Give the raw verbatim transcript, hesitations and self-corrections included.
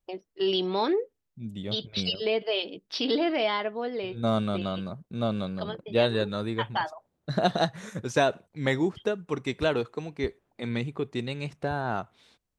Es limón Dios y mío. chile de, chile de árbol, No, no, no, este, no, no, no, no, ¿cómo no. se Ya, ya llama? no digas más. Asado. O sea, me gusta porque, claro, es como que en México tienen esta.